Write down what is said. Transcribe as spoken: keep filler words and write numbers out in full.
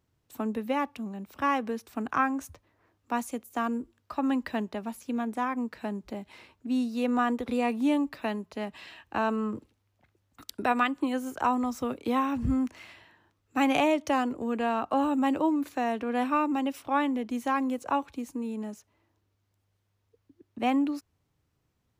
von Bewertungen, frei bist von Angst, was jetzt dann kommen könnte, was jemand sagen könnte, wie jemand reagieren könnte. Ähm, bei manchen ist es auch noch so, ja, hm, meine Eltern oder oh, mein Umfeld oder oh, meine Freunde, die sagen jetzt auch dies und jenes. Wenn du